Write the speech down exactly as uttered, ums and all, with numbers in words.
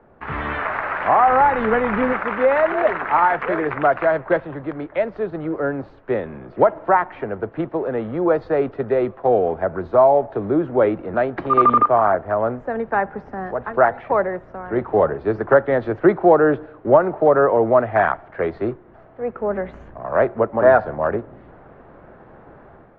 All right, are you ready to do this again? I figured as much. I have questions. You give me answers and you earn spins. What fraction of the people in a U S A Today poll have resolved to lose weight in nineteen eighty-five, Helen? seventy-five percent. What I'm fraction? Three quarters, sorry. Three quarters. Is the correct answer three quarters, one quarter, or one half? Tracy? Three quarters. All right. What answer, Marty?